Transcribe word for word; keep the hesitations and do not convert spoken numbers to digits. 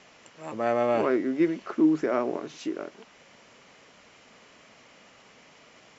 Ah, bye bye bye. Why you give me clues? Yeah, what shit ah.